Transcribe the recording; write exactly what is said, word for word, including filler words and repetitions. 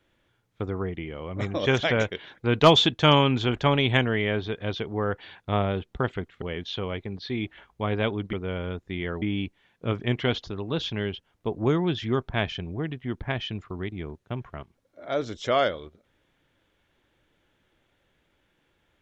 for the radio. I mean, oh, just uh, the dulcet tones of Tony Henry, as as it were, uh, perfect waves. So I can see why that would be the the air be of interest to the listeners. But where was your passion? Where did your passion for radio come from? As a child,